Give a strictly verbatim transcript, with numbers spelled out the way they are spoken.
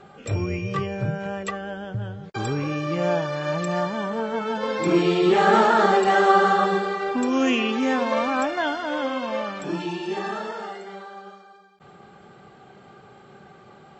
ఉయ్యాల ఉయ్యాల ఉయ్యాల ఉయ్యాల ఉయ్యాల.